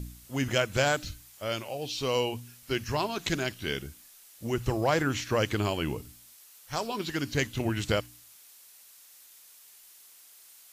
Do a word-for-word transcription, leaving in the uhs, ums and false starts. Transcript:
we've got that, and also the drama connected with the writer's strike in Hollywood. How long is it going to take till we're just at